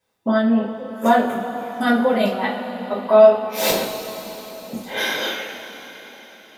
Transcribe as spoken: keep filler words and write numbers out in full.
บ้าน บ้าน บ้านพูดเองแหละ แล้วก็